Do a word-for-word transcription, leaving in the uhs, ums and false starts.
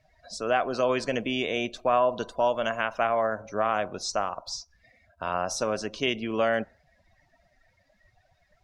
So that was always going to be a twelve to twelve and a half hour drive with stops. Uh, so as a kid, you learn